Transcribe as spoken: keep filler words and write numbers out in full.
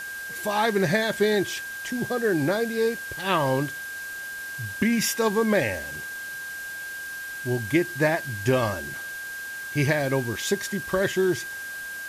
five and a half inch, two hundred ninety-eight pound beast of a man will get that done. He had over sixty pressures,